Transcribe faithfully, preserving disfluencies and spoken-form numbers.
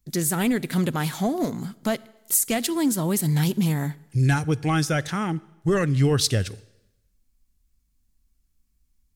designer to come to my home, but scheduling's always a nightmare. Not with Blinds dot com. We're on your schedule.